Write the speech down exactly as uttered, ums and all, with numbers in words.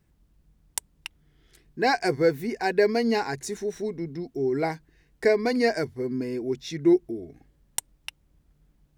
Ne eʋevi aɖe menya atiƒuƒu ɖuɖu o la, ke menye eʋe mee wòtsi ɖo o.